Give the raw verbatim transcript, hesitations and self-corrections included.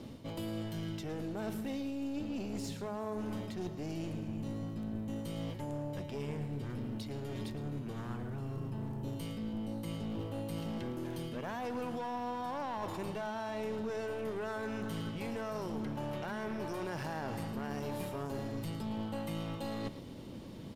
Turn my face from today again until tomorrow. But I will walk and I will run. You know I'm gonna have my fun.